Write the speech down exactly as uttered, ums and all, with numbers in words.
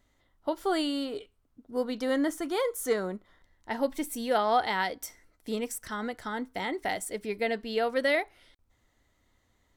hopefully we'll be doing this again soon. I hope to see you all at Phoenix Comic Con Fan Fest if you're going to be over there.